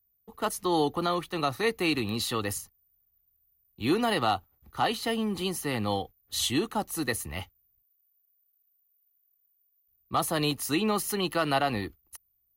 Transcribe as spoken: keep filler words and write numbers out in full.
活動を行う人が増えている印象です。言うなれば、会社員人生の就活ですね。まさに対の住みかならぬ